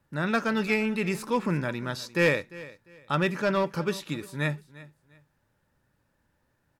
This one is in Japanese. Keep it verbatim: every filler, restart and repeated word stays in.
何らかの原因でリスクオフになりまして、アメリカの株式ですね、